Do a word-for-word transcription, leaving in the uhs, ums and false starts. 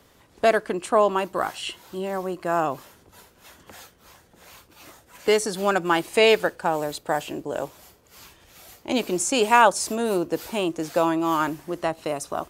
better control my brush. Here we go. This is one of my favorite colors, Prussian blue. And you can see how smooth the paint is going on with that fast flow.